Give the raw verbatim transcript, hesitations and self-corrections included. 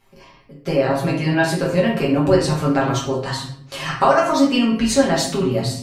Te has metido en una situación en que no puedes afrontar las cuotas. Ahora José tiene un piso en Asturias